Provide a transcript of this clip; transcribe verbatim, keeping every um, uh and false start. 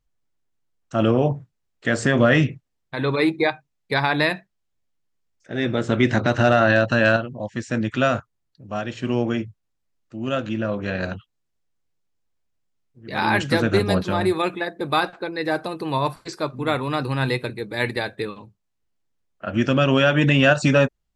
Hello. कैसे हो भाई? हेलो भाई, क्या क्या हाल है। अरे बस अभी थका थारा आया था यार, ऑफिस से निकला तो बारिश शुरू हो गई। पूरा गीला हो गया यार। अभी बड़ी यार, मुश्किल से जब भी घर मैं पहुंचा हूँ। तुम्हारी वर्क लाइफ पे बात करने जाता हूँ तुम ऑफिस का पूरा रोना धोना लेकर के बैठ जाते हो। अभी तो मैं रोया भी नहीं यार, सीधा